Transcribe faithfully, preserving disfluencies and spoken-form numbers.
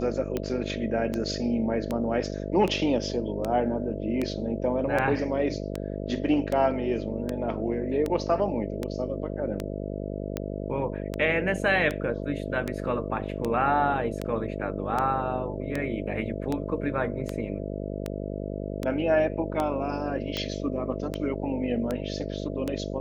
as outras atividades assim mais manuais, não tinha celular, nada disso, né? Então era uma ah. coisa mais de brincar mesmo, né, na rua. E eu gostava muito, eu gostava pra caramba. Pô, é, nessa época, tu estudava em escola particular, escola estadual, e aí, da rede pública ou privada de ensino? Na minha época lá, a gente estudava, tanto eu como minha irmã, a gente sempre estudou na escola